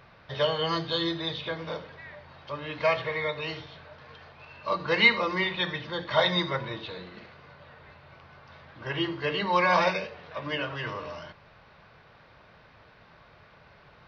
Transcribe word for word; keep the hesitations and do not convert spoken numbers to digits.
चला रहना चाहिए देश के अंदर, तो विकास करेगा देश। और गरीब अमीर के बीच में खाई नहीं बढ़नी चाहिए। गरीब गरीब हो रहा है, अमीर अमीर हो रहा है।